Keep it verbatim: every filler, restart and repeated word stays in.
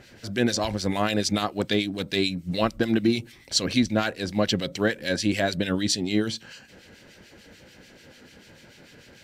Bennett's offensive line is not what they what they want them to be, so he's not as much of a threat as he has been in recent years.